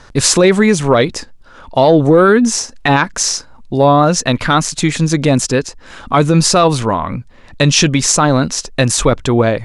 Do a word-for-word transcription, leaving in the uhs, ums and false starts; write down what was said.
If slavery is right, all words, acts, laws, and constitutions against it are themselves wrong and should be silenced and swept away.